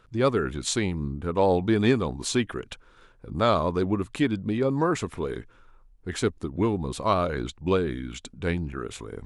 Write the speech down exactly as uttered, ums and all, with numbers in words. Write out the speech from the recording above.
The others, it seemed, had all been in on the secret, and now they would have kidded me unmercifully, except that Wilma's eyes blazed dangerously.